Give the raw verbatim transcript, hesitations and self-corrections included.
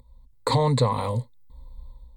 condyle,